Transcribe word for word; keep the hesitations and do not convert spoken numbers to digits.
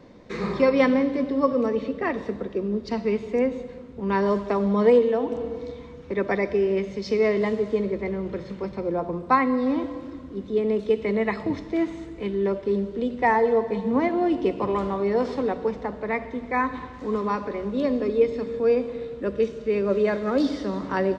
que obviamente tuvo que modificarse, porque muchas veces uno adopta un modelo, pero para que se lleve adelante tiene que tener un presupuesto que lo acompañe y tiene que tener ajustes en lo que implica algo que es nuevo y que por lo novedoso, la puesta a práctica, uno va aprendiendo, y eso fue lo que este gobierno hizo.